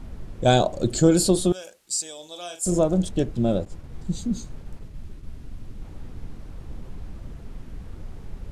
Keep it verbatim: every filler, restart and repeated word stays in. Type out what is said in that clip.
Yani köri sosu ve şey onlara aitse zaten tükettim, evet.